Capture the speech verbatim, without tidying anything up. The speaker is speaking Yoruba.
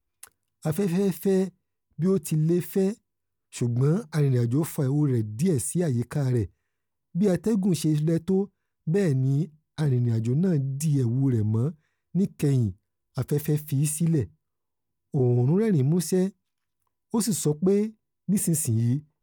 Afẹ́fẹ́ fẹ́ bí ó ti lè fẹ́, ṣùgbọ́n arìnrìn-àjò fa ẹ̀wù rẹ̀ díẹ̀ sí àyíká rẹ̀. Bí atẹ́gùn ṣe lẹ tó, bẹ́ẹ̀ ni arìnrìn-àjò náà di ẹ̀wù rẹ̀ mọ́. Níkẹyìn, afẹ́fẹ́ fi í sílẹ̀. Òòrùn rẹ́rìn-ín músẹ́, ó sì sọ pé, "Nísinsìnyí